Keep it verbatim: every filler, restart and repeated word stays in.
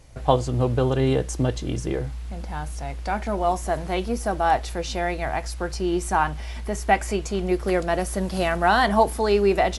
Positive mobility, it's much easier. Fantastic. Doctor Wilson, thank you so much for sharing your expertise on the SPECT C T nuclear medicine camera, and hopefully we've educated